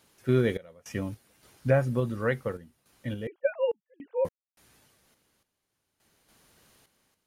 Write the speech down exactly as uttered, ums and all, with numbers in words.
Estudio de grabación Dashboard Recording en Leica.